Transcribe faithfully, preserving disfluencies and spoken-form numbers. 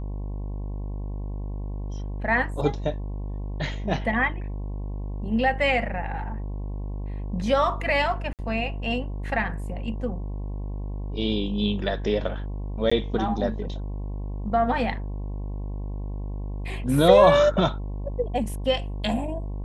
Francia, Otra. Italia, Inglaterra. Yo creo que fue en Francia. ¿Y tú? En Inglaterra. Voy a ir por Vamos, Inglaterra. vamos allá. No. Es que... eh,